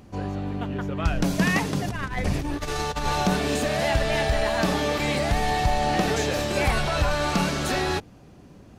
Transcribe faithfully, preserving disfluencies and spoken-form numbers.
Say something. You survived. I survived.